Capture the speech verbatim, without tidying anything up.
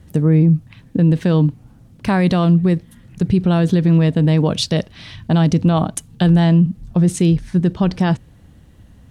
the room. And the film carried on with the people I was living with, and they watched it and I did not. And then obviously for the podcast,